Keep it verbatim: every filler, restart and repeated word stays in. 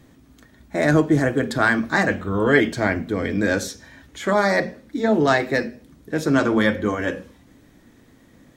Hey, I hope you had a good time. I had a great time doing this. Try it, you'll like it. That's another way of doing it.